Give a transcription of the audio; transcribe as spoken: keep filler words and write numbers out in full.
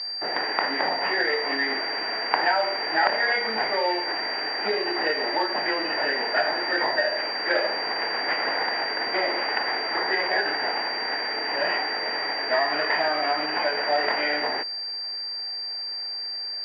You secure it, and then now, now you're in control. Build the table. Work the building table. That's the first step. Good. Again, stay ahead of time. Okay? Now I'm going to count. I'm going to try to fight again.